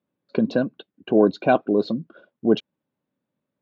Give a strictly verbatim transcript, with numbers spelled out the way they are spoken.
contempt towards capitalism, which